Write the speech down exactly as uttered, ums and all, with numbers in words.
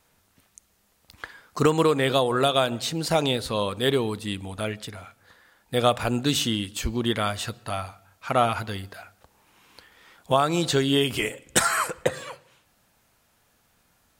그러므로 내가 올라간 침상에서 내려오지 못할지라 내가 반드시 죽으리라 하셨다 하라 하더이다. 왕이 저희에게